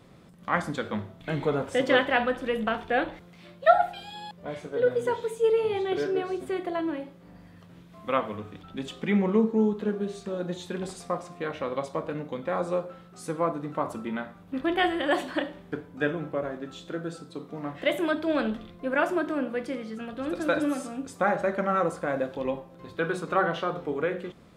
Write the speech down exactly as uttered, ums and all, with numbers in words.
Hai să încercăm. Încă o dată. Trece la treabă, îți urez baftă. Luffy! Hai să vedem. Luffy s-a pus sirena și ne uită, se uită la noi. Bravo, Luffy. Deci primul lucru trebuie să, deci trebuie să se facă să fie așa. De la spate nu contează, să se vadă din față bine. Nu contează de la spate. De lung părai, deci trebuie să ți-o pun așa. Trebuie să mă tund. Eu vreau să mă tund. Vă ce zice? Să mă tund? Stai, să nu mă tund? Stai, stai că n-a arăs caia de acolo. Deci trebuie să trag așa după ureche.